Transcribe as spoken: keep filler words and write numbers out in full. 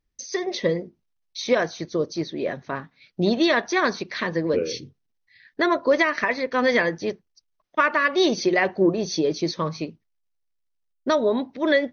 生存需要去做技术研发，你一定要这样去看这个问题。那么国家还是刚才讲的，就花大力气来鼓励企业去创新。那我们不能